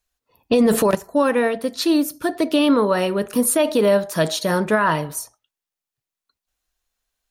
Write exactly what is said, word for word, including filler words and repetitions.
In the fourth quarter, the Chiefs put the game away with consecutive touchdown drives.